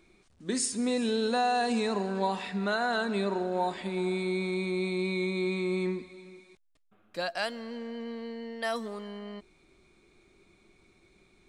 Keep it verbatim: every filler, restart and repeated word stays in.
Bismillahirrahmanirrahim. كأنهن